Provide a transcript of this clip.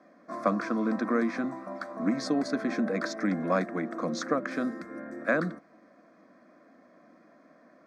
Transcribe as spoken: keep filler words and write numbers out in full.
functional integration, resource-efficient extreme lightweight construction, and